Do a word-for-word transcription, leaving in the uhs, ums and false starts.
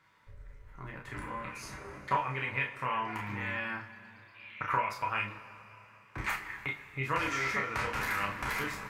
Only got two bullets. Oh, I'm getting hit from yeah across behind. He, he's running to the other side of the building around. There's